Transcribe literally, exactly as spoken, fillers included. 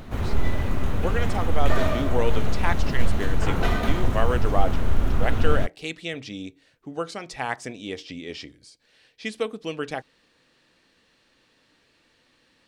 We're going to talk about the new world of tax transparency with Anu Varadarajan, director at K P M G, who works on tax and E S G issues. She spoke with Bloomberg Tax.